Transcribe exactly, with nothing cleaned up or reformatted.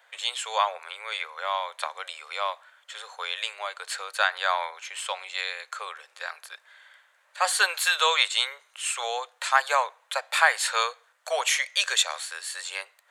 已经说啊，我们因为有要找个理由要就是回另外一个车站要去送一些客人这样子。他甚至都已经说他要再派车过去一个小时的时间，